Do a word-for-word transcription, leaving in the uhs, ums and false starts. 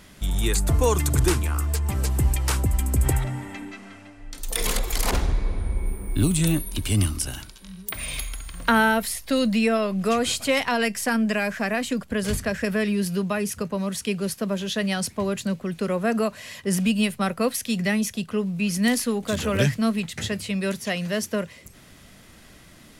Jest Port Gdynia. Ludzie i pieniądze. A w studio goście Aleksandra Harasiuk, prezeska Hevelius Dubajsko-Pomorskiego Stowarzyszenia Społeczno-Kulturowego, Zbigniew Markowski, Gdański Klub Biznesu, Łukasz Olechnowicz, przedsiębiorca, inwestor.